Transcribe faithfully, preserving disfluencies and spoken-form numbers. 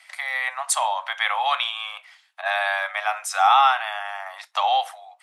che non so, peperoni, eh, melanzane, il tofu.